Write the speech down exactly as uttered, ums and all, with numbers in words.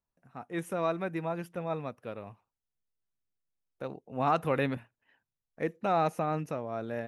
हाँ, इस सवाल में दिमाग इस्तेमाल मत करो। तो वहां थोड़े में, इतना आसान सवाल है।